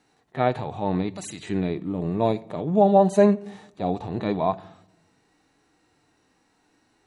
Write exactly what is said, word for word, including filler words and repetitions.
街頭巷尾不時傳嚟籠內狗汪汪聲，有統計話